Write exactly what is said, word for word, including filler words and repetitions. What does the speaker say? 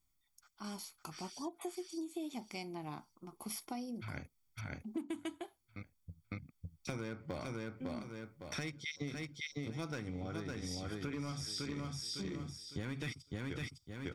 ああ、そっか。爆発的にせんひゃくえんなら、まあコスパいいのかも。はい。はい。うんうんただやっぱ、ただやっぱ、ただやっぱ体型に、体型に、お肌にも悪いですし、太ります、太りますし、やめたい、やめたい、やめたい。